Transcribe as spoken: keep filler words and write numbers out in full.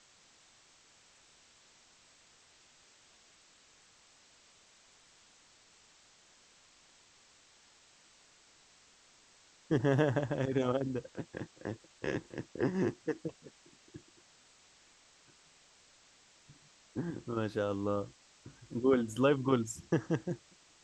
روان ده. ما شاء الله. جولز لايف جولز.